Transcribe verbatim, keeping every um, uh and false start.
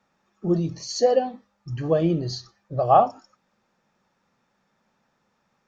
Ur itess ara ddwa-ines dɣa.